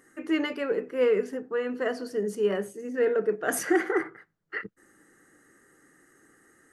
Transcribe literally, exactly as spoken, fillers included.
Que tiene que que se ponen feas sus encías, sí sé lo que pasa.